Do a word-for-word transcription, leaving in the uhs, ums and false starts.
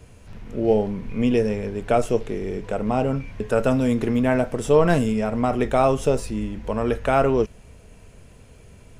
Hubo miles de, de casos que, que armaron, tratando de incriminar a las personas y armarle causas y ponerles cargos.